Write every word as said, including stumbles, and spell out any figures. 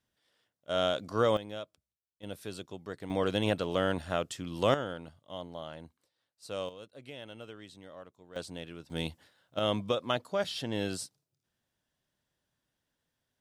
uh, growing up in a physical brick and mortar. Then he had to learn how to learn online. So, again, another reason your article resonated with me. Um, but my question is,